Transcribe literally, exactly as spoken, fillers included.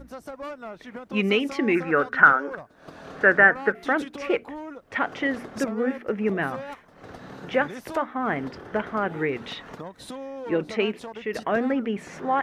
You need to move your tongue so that the front tip touches the roof of your mouth, just behind the hard ridge. Your teeth should only be slightly